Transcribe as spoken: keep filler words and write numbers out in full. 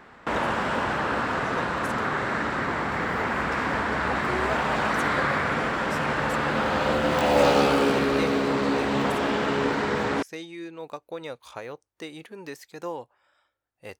声優の学校には通っているんですけど、えっ